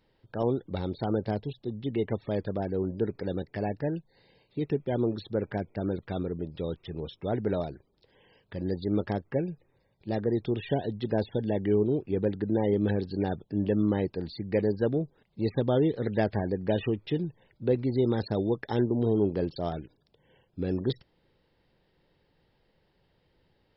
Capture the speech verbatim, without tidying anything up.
እስካሁን በሀምሳ ዓመታት ውስጥ እጅግ የከፋ የተባለውን ድርቅ ለመከላከል የኢትዮጵያ መንግሥት በርካታ መልካም እርምጃዎችን ወስዷል ብለዋል። ከእነዚህም መካከል ለአገሪቱ እርሻ እጅግ አስፈላጊ የሆኑ የበልግና የመኸር ዝናብ እንደማይጥል ሲገነዘቡ የሰብአዊ እርዳታ ለጋሾችን በጊዜ ማሳወቅ አንዱ መሆኑን ገልጸዋል። መንግሥት